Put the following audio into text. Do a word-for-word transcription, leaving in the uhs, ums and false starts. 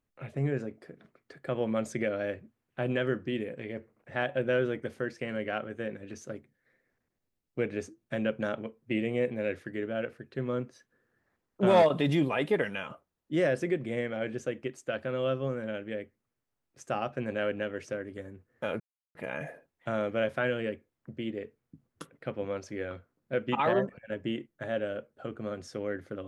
I think it was like a couple of months ago. I I never beat it. Like I had that was like the first game I got with it, and I just like would just end up not beating it, and then I'd forget about it for two months. Well, um, did you like it or no? Yeah, it's a good game. I would just like get stuck on a level, and then I'd be like stop, and then I would never start again. Okay. Uh, but I finally like beat it a couple of months ago. I beat that, and I beat. I had a Pokemon Sword for the